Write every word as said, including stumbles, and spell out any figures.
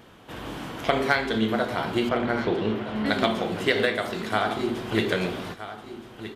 ค่อนข้างจะมีมาตรฐานที่ค่อนข้างสูงนะครับผมเทียบได้กับสินค้าที่ผลิตกัน